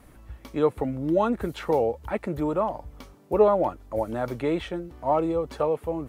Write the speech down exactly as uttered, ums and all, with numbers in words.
You know, from one control, I can do it all. What do I want? I want navigation, audio, telephone,